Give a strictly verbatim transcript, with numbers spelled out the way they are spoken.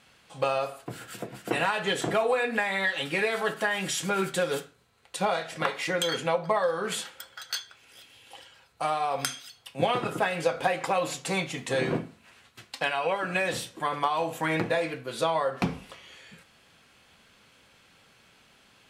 buff, and I just go in there and get everything smooth to the touch, make sure there's no burrs. Um, one of the things I pay close attention to, and I learned this from my old friend David Bazard,